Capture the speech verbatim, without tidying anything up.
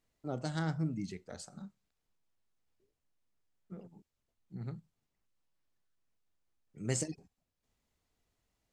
Onlar da ha hım diyecekler sana. Hı hı. Mesela